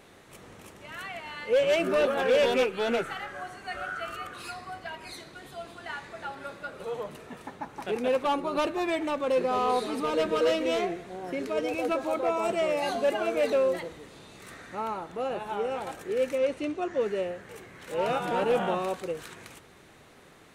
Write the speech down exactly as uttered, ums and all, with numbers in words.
एक bonus bonus फिर मेरे को हमको घर पे बैठना पड़ेगा, ऑफिस वाले बोलेंगे शिल्पा जी की सब फोटो आ रहे हैं, आप घर पे बैठो। हाँ बस ये ये क्या ये सिंपल पोज है। अरे बाप रे।